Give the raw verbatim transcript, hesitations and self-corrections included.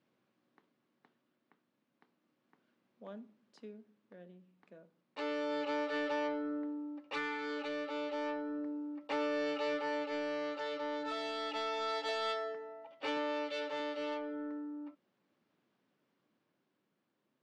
One, two, ready, go.